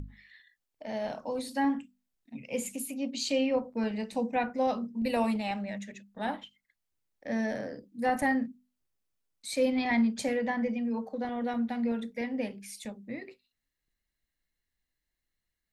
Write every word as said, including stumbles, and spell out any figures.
Ee, o yüzden eskisi gibi bir şey yok böyle. Toprakla bile oynayamıyor çocuklar. Ee, zaten şeyini yani çevreden dediğim gibi okuldan oradan buradan gördüklerinin de etkisi çok büyük.